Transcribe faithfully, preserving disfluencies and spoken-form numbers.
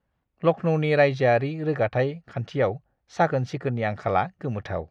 लखनौनि रायजोआरि रोगाथाइ खान्थियाव साखोन-सिखोननि आंखाला गोमोथाव।